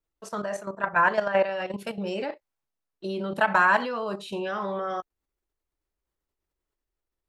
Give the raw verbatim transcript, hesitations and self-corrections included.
Situação dessa no trabalho, ela era enfermeira, e no trabalho tinha uma